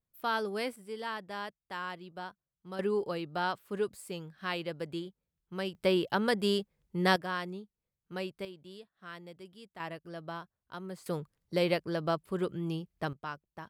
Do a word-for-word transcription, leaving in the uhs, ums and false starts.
Imphal west ꯖꯤꯂꯥꯗ ꯇꯥꯔꯤꯕ ꯃꯔꯨꯑꯣꯏꯕ ꯐꯨꯔꯨꯞꯁꯤꯡ ꯍꯥꯏꯔꯕꯗꯤ ꯃꯩꯇꯩ ꯑꯃꯗꯤ ꯅꯥꯒꯥꯅꯤ, ꯃꯩꯇꯩꯗꯤ ꯍꯥꯟꯅꯗꯒꯤ ꯇꯥꯔꯛꯂꯕ ꯑꯃꯁꯨꯡ ꯂꯩꯔꯛꯂꯕ ꯐꯨꯔꯨꯞꯅꯤ ꯇꯝꯄꯥꯛꯇ꯫